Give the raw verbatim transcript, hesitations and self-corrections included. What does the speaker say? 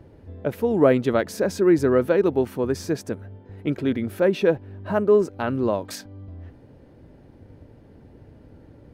A full range of accessories are available for this system, including fascia, handles and locks.